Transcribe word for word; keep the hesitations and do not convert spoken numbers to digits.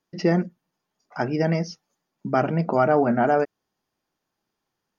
Udaletxean, agidanez, barneko arauen arabera,